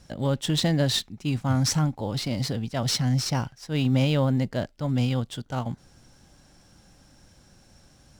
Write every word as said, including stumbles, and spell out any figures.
我出生的地方三国县是比较乡下，所以没有那个都没有知道。